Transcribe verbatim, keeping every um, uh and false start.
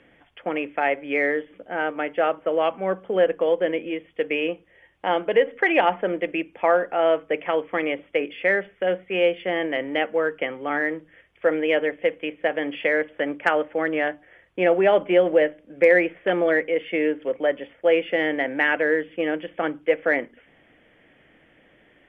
twenty-five years. Uh, my job's a lot more political than it used to be, um, but it's pretty awesome to be part of the California State Sheriff's Association and network and learn from the other fifty-seven sheriffs in California. You know, we all deal with very similar issues with legislation and matters, you know, just on different